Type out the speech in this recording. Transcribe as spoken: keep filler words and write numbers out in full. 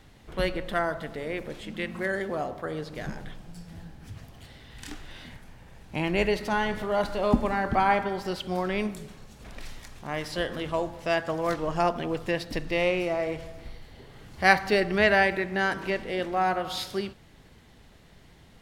play guitar today, but she did very well, praise God. And it is time for us to open our Bibles this morning. I certainly hope that the Lord will help me with this today. I have to admit I did not get a lot of sleep